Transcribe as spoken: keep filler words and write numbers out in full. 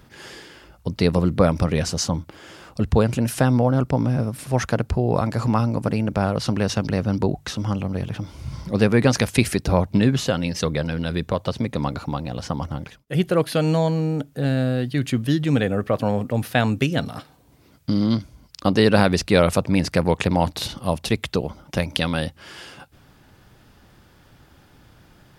Och det var väl början på en resa som höll på egentligen i fem år. Jag höll på med, forskade på engagemang och vad det innebär. Och som blev, sen blev en bok som handlar om det. Liksom. Och det var ju ganska fiffigt och hårt nu sen, insåg jag nu när vi pratat så mycket om engagemang i alla sammanhang. Liksom. Jag hittade också någon eh, YouTube-video med dig när du pratar om de fem bena. Mm. Ja, det är det här vi ska göra för att minska vår klimatavtryck då, tänker jag mig.